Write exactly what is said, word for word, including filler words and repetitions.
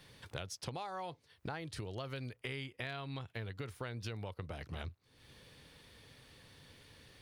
That's tomorrow, nine to eleven a.m. And a good friend, Jim, welcome back, man.